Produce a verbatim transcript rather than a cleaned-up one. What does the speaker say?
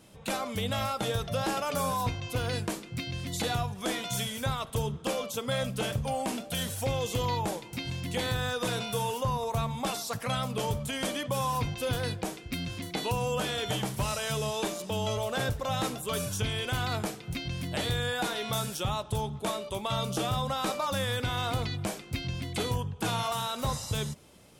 Camminavi ed era notte, si è avvicinato dolcemente un tifoso, chiedendo l'ora, massacrandoti di botte. Volevi fare lo sborone pranzo e cena e hai mangiato quanto mangia una balena. Tutta la notte